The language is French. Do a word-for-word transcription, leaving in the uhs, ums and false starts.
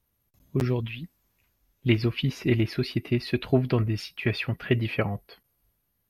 Aujourd'hui, les offices et les sociétés se trouvent dans des situations très différentes.